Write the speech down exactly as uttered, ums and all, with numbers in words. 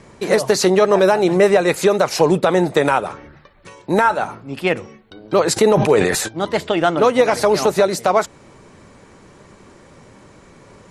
Este señor no me da ni media lección de absolutamente nada. Nada. Ni quiero. No, es que no puedes. No te estoy dando... No llegas a un socialista vasco...